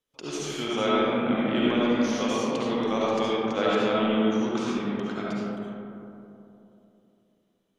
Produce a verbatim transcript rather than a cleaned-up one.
Das für sein im ehemaligen Schloss untergebrachte, gleichnamige Burgruin bekannt.